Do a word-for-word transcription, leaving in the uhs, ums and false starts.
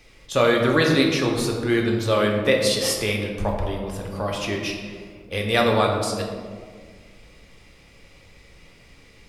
So the residential suburban zone, that's just standard property within Christchurch, and the other ones,